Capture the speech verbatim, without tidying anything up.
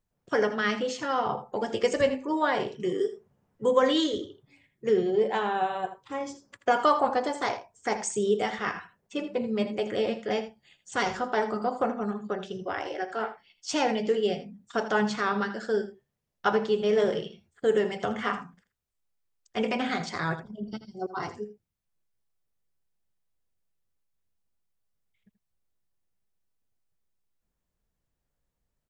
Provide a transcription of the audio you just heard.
ผลไม้ที่ชอบปกติก็จะเป็นกล้วยหรือบลูเบอร์รี่หรือเอ่อถ้าแล้วก็กวางก็จะใส่แฟลกซีดอะค่ะที่เป็นเม็ดเล็กๆใส่เข้าไปแล้วกวางก็คนคนคนทิ้งไว้แล้วก็แช่ไว้ในตู้เย็นพอตอนเช้ามาก็คือเอาไปกินได้เลยคือโดยไม่ต้องทำอันนี้เป็นอาหารเช้าที่ง่ายๆและไว